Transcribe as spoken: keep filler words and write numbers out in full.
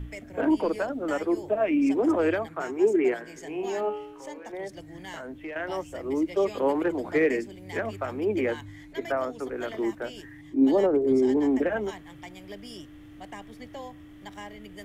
Estaban cortando una ruta y bueno, eran familias, niños, jóvenes, ancianos, adultos, hombres, mujeres, eran familias que estaban sobre la ruta. Y bueno, un gran